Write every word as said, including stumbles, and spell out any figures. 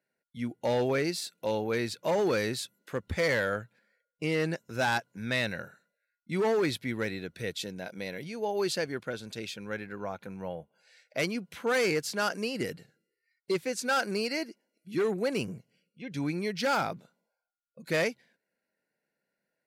You always, always, always prepare in that manner. You always be ready to pitch in that manner. You always have your presentation ready to rock and roll. And you pray it's not needed. If it's not needed, you're winning. You're doing your job. Okay?